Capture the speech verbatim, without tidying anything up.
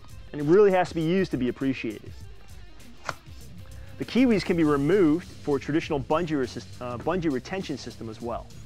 and it really has to be used to be appreciated. The Kiwis can be removed for a traditional bungee, resist, uh, bungee retention system as well.